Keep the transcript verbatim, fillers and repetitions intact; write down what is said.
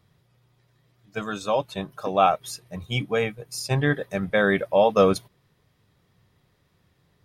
The resultant collapse and heat wave cindered and buried all those